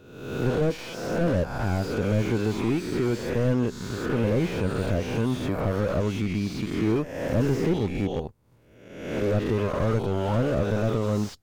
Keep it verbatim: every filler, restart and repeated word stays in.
The Senate passed a measure this week to expand discrimination protections to cover L G B T Q and disabled people. The updated Article one of the Netherlands